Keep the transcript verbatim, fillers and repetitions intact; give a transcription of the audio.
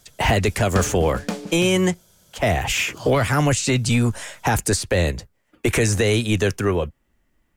had to cover for in cash? Or how much did you have to spend? Because they either threw a